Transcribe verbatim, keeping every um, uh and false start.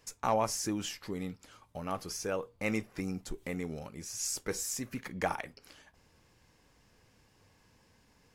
our sales training on how to sell anything to anyone. It's a specific guide.